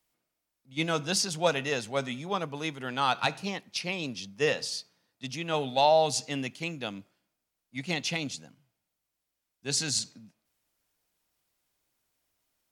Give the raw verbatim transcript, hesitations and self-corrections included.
You know, this is what it is. Whether you want to believe it or not, I can't change this. Did you know laws in the kingdom, you can't change them? This is